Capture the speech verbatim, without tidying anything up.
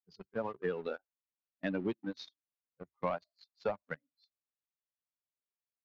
as a fellow elder and a witness of Christ's sufferings.